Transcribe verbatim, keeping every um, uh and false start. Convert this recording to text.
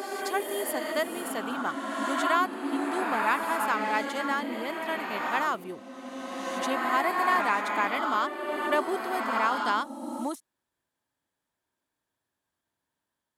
પાછળની સત્તરમી સદીમાં ગુજરાત હિંદુ મરાઠા સામ્રાજ્યના નિયંત્રણ હેઠળ આવ્યું, જે ભારતના રાજકારણમાં પ્રભુત્વ ધરાવતા મુસ્લિમ